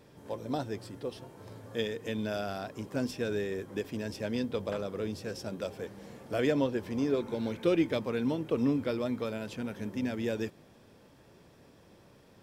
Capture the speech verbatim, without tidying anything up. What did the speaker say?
por demás de exitosa, eh, en la instancia de, de financiamiento para la provincia de Santa Fe. La habíamos definido como histórica por el monto, nunca el Banco de la Nación Argentina había definido